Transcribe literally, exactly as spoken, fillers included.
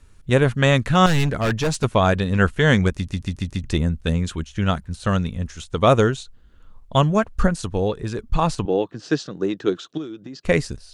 Yet if mankind are justified in interfering with in things which do not concern the interest of others, on what principle is it possible consistently to exclude these cases?